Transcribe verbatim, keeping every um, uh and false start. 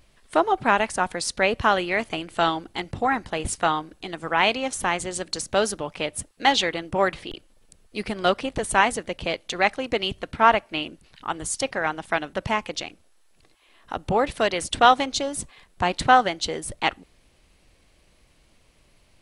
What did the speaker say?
Foamo Products offers spray polyurethane foam and pour-in-place foam in a variety of sizes of disposable kits measured in board feet. You can locate the size of the kit directly beneath the product name on the sticker on the front of the packaging. A board foot is twelve inches by twelve inches at